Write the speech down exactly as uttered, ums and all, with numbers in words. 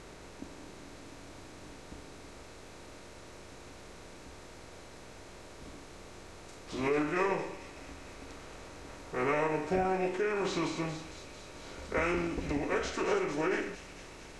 So there you go. And I have a portable camera system. And the extra added weight